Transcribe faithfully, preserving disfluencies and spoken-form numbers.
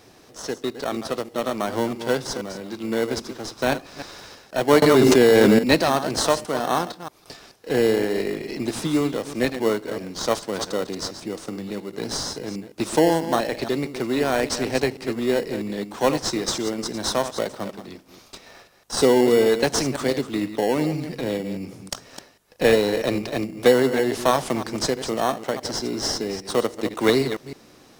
It's a bit, I'm sort of not on my home turf, so I'm a little nervous because of that. I work with uh, net art and software art uh, in the field of network and software studies, if you're familiar with this. And before my academic career, I actually had a career in uh, quality assurance in a software company. So uh, that's incredibly boring um, uh, and, and very, very far from conceptual art practices, uh, sort of the gray